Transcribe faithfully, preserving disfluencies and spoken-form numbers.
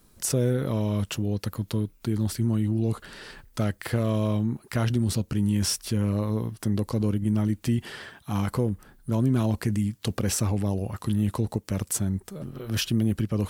čo bolo takouto jednou z tých mojich úloh, tak každý musel priniesť ten doklad originality a ako veľmi málo kedy to presahovalo ako niekoľko percent. V ešte menej prípadoch